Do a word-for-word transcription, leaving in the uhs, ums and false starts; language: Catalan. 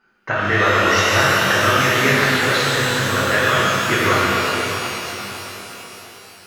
També va demostrar que no hi havia cap traça sense Anglaterra, Irlanda.